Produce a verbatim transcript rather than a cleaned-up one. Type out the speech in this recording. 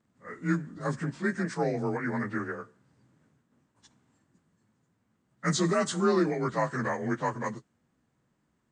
Uh, you have complete control over what you want to do here. And so that's really what we're talking about when we talk about the